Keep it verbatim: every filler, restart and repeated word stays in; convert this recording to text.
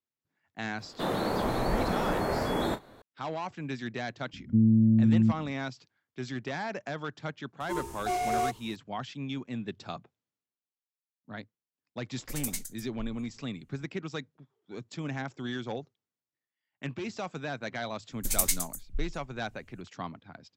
asked three times, how often does your dad touch you? And then finally asked, does your dad ever touch your private parts whenever he is washing you in the tub? Right? Like just cleaning you. Is it when, when he's cleaning you? Because the kid was like two and a half, three years old. And based off of that, that guy lost two hundred thousand dollars. Based off of that, that kid was traumatized.